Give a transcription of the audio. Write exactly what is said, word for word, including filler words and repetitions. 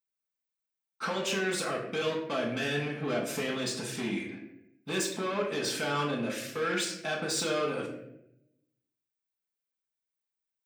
Cultures are built by men who have families to feed. This quote is found in the first episode of